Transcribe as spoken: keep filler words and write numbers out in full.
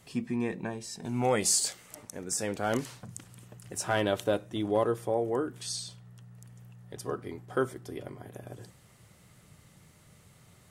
keeping it nice and moist. At the same time, it's high enough that the waterfall works. It's working perfectly, I might add.